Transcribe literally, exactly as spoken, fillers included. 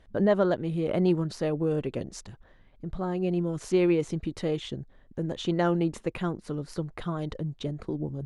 but never let me hear anyone say a word against her, implying any more serious imputation than that she now needs the counsel of some kind and gentle woman.